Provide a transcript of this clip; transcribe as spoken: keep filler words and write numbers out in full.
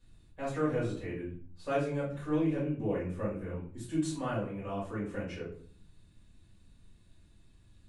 Astro hesitated, sizing up the curly-headed boy in front of him, who stood smiling and offering friendship.